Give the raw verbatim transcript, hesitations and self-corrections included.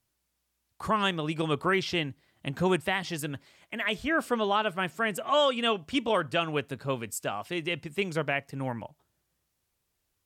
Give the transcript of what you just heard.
crime, illegal immigration, and COVID fascism. And I hear from a lot of my friends, oh, you know, people are done with the COVID stuff. It, it, things are back to normal.